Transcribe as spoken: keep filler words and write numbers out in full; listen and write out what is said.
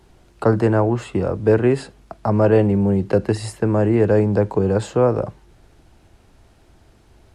Kalte nagusia, berriz, amaren immunitate-sistemari eragindako erasoa da.